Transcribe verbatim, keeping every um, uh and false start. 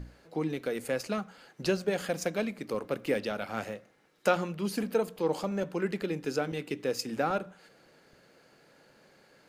खोलने का ये फैसला जज्बे खैरसगाली के तौर पर किया जा रहा है। ताहम दूसरी तरफ तोरखम में पॉलिटिकल इंतजामिया के तहसीलदार